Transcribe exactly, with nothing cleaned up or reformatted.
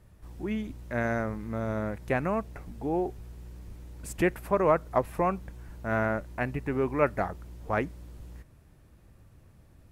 We um, uh, cannot go straightforward upfront uh, antitubercular drug. Why?